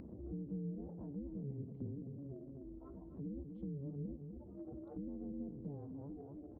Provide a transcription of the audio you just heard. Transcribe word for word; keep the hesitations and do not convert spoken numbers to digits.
abibonekeye abicibone n'abanyabyaha